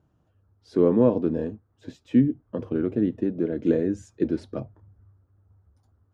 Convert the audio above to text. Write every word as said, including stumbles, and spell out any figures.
Ce hameau ardennais se situe entre les localités de La Glaise et de Spa.